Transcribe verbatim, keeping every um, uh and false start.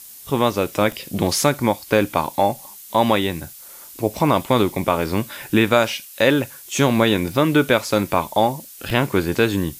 quatre-vingts attaques, dont cinq mortelles par an, en moyenne. Pour prendre un point de comparaison, les vaches, elles, tuent en moyenne vingt-deux personnes par an, rien qu'aux États-Unis.